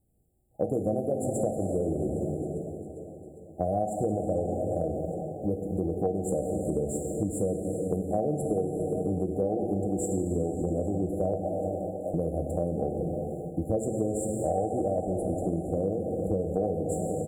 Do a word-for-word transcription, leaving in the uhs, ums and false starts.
Okay, then I got some stuff in Jerry. I asked him about uh, with the recording session for this. He said, in Ellensburg, we would go into the studio whenever we felt they had time open. Because of this, all the albums between clairvoyance